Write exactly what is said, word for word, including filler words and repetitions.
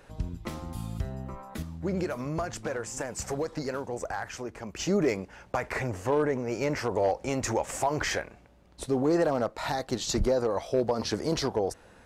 We can get a much better sense for what the integral is actually computing by converting the integral into a function. So the way that I'm going to package together a whole bunch of integrals,